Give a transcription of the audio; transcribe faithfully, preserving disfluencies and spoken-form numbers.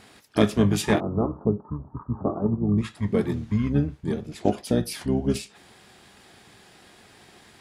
Als man bisher annahm, vollzieht sich die Vereinigung nicht wie bei den Bienen während des Hochzeitsfluges,